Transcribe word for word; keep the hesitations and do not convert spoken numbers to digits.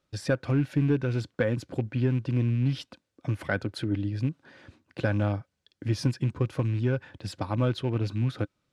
sehr toll finde, dass es Bands probieren, Dinge nicht am Freitag zu releasen. Kleiner Wissensinput von mir, das war mal so, aber das muss halt